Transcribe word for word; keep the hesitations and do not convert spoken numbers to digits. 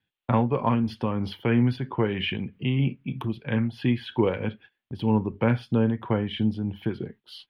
Albert Einstein's famous equation E equals mc squared is one of the best known equations in physics.